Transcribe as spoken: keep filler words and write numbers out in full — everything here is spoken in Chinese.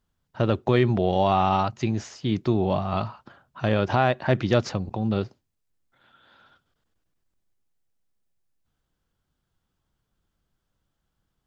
它的规模啊、精细度啊，还有它还还比较成功的。